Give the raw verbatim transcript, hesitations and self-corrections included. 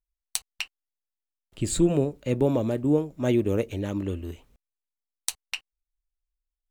Kisumu e boma maduong' mayudore e nam Lolwe.